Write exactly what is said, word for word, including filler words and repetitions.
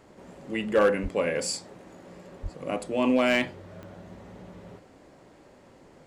weed guard in place. So that's one way.